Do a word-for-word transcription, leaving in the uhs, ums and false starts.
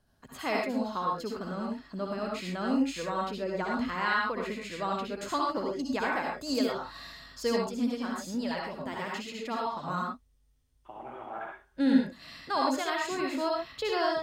菜种好，就可能很多朋友只能指望这个阳台啊，或者是指望这个窗口的一点点地了。所以我们今天就想请你来给我们大家支支招，好吗？好的，好的。嗯，那我们先来说一说这个